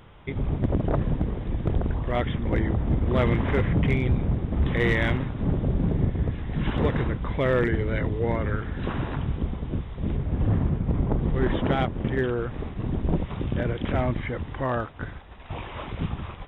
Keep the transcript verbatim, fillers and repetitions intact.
Approximately eleven fifteen A M Look at the clarity of that water. We stopped here at a township park.